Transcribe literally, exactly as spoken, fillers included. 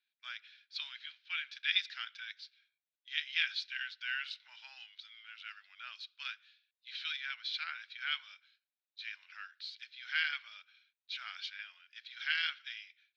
Like, so if you put in today's context, yeah, yes, there's there's Mahomes and there's everyone else, but you feel you have a shot if you have a Jalen Hurts, if you have a Josh Allen, if you have a